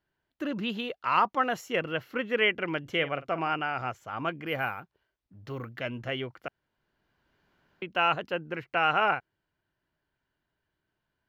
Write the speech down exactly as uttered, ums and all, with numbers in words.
मित्रिभिः आपणस्य रेफ्रिजिरेटर् मध्ये वर्तमानाः सामग्र्यः दुर्गन्धयुक्ताः च दृष्टाः।